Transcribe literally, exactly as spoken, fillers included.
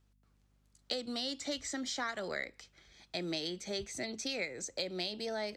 It may take some shadow work. It may take some tears. It may be like,